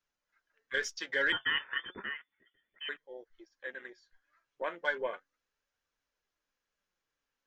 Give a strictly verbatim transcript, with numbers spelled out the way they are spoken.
As Tigari all his enemies one by one.